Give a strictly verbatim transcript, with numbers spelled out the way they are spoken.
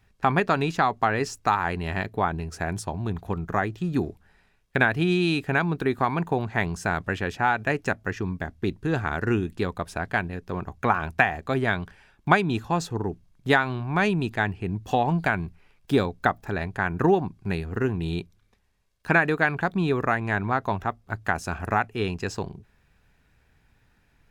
ทำให้ตอนนี้ชาวปาเลสไตน์เนี่ยฮะกว่า หนึ่งแสนสองหมื่น คนไร้ที่อยู่ขณะที่คณะมนตรีความมั่นคงแห่งสหประชาชาติได้จัดประชุมแบบปิดเพื่อหารือเกี่ยวกับสถานการณ์ในตะวันออกกลางแต่ก็ยังไม่มีข้อสรุปยังไม่มีการเห็นพ้องกันเกี่ยวกับแถลงการร่วมในเรื่องนี้ขณะเดียวกันครับมีรายงานว่ากองทัพอากาศสหรัฐเองจะส่ง